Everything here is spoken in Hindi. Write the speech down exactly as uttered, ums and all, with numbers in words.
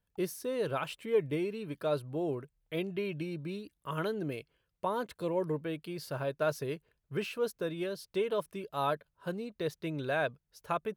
इससे राष्ट्रीय डेयरी विकास बोर्ड एनडीडीबी, आणंद में पाँच करोड़ रुपये की सहायता से विश्व स्तरीय state of the art Honey testing lab स्थापित